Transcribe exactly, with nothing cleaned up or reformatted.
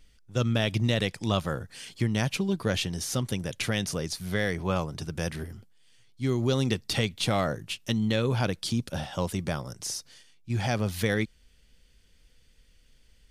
The magnetic lover. Your natural aggression is something that translates very well into the bedroom. You are willing to take charge and know how to keep a healthy balance. You have a very